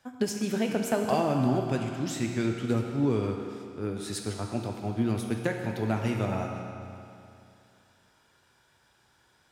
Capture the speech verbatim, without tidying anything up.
De se livrer comme ça autant? Ah non, pas du tout. C'est que tout d'un coup, euh, euh, c'est ce que je raconte en préambule dans le spectacle, quand on arrive à,